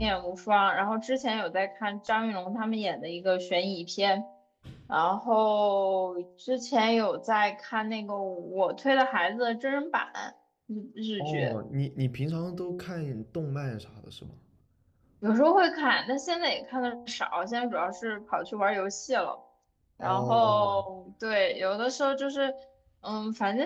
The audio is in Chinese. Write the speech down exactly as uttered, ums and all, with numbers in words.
眼无双，然后之前有在看张云龙他们演的一个悬疑片，然后之前有在看那个我推的孩子的真人版日日剧。哦，你你平常都看动漫啥的是吗？有时候会看，但现在也看的少，现在主要是跑去玩游戏了。然哦，后对，有的时候就是，嗯，反正。